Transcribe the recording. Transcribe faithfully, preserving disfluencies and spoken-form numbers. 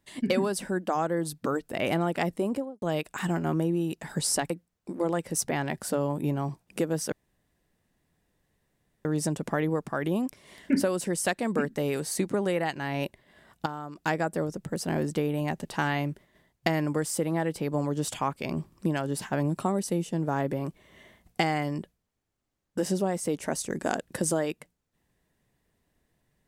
it was her daughter's birthday. And like, I think it was like, I don't know, maybe her second, we're like Hispanic. So, you know, give us a reason to party. We're partying. So it was her second birthday. It was super late at night. Um, I got there with a person I was dating at the time, and we're sitting at a table and we're just talking, you know, just having a conversation, vibing. And this is why I say trust your gut. Cause like,